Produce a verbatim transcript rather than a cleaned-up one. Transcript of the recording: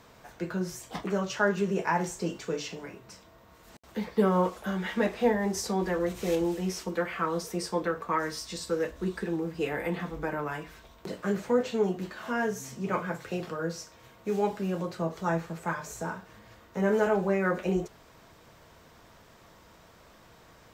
because they'll charge you the out-of-state tuition rate. No, um, my parents sold everything. They sold their house, they sold their cars just so that we could move here and have a better life. Unfortunately, because you don't have papers, you won't be able to apply for FAFSA. And I'm not aware of any